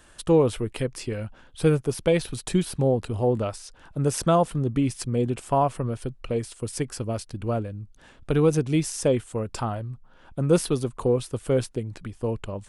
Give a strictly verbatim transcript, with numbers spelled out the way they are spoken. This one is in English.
Stores were kept here, so that the space was too small to hold us, and the smell from the beasts made it far from a fit place for six of us to dwell in, but it was at least safe for a time, and this was of course the first thing to be thought of.